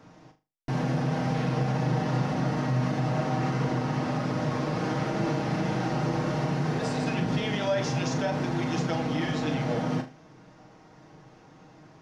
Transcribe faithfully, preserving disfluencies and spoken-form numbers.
This is an accumulation of stuff that we just don't use anymore.